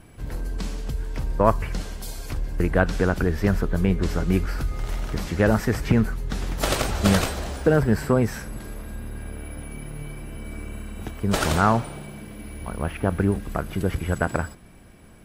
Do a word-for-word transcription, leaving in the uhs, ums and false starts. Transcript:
Top. Obrigado pela presença também dos amigos que estiveram assistindo minhas transmissões aqui no canal. Eu acho que abriu a partida, acho que já dá pra